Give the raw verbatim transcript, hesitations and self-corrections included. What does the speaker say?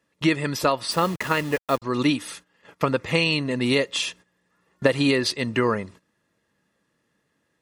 give himself some kind of relief from the pain and the itch that he is enduring.